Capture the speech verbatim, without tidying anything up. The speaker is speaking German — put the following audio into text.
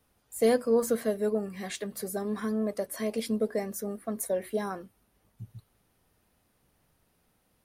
Sehr große Verwirrung herrscht im Zusammenhang mit der zeitlichen Begrenzung von zwölf Jahren.